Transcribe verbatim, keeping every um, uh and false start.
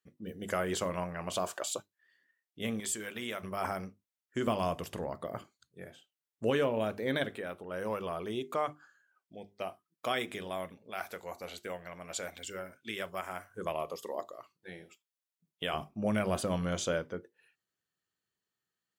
mikä on isoin ongelma safkassa. Jengi syö liian vähän hyvälaatuista ruokaa. Yes. Voi olla, että energiaa tulee joillain liikaa, mutta kaikilla on lähtökohtaisesti ongelmana se, että ne syö liian vähän hyvälaatuista ruokaa. Niin just. Ja monella se on myös se, että